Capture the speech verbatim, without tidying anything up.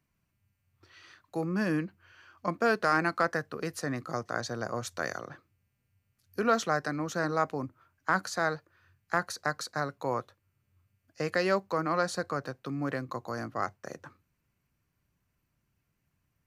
Kun myyn, on pöytä aina katettu itseni kaltaiselle ostajalle. Ylös laitan usein lapun X L, X X L-koot, eikä joukkoon ole sekoitettu muiden kokojen vaatteita.